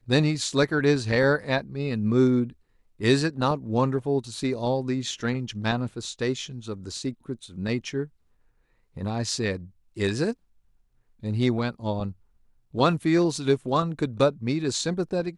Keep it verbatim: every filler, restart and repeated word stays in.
Then he slickered his hair at me and mooed, "Is it not wonderful to see all these strange manifestations of the secrets of nature?" And I said, "Is it?" And he went on, "One feels that if one could but meet a sympathetic